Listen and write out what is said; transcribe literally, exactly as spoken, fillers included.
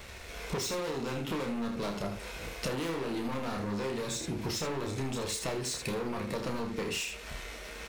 Poseu el dento en una plata. Talleu la llimona a rodelles i poseu-les dins els talls que heu marcat en el peix.